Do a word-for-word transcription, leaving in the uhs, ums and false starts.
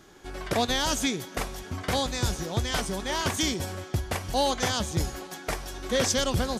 Oneasi, Oneasi, Oneasi, Oneasi, Oneasi. Deixaram o